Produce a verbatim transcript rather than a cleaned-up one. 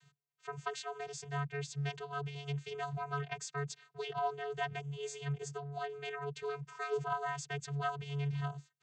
From functional medicine doctors to mental well-being and female hormone experts, we all know that magnesium is the one mineral to improve all aspects of well-being and health.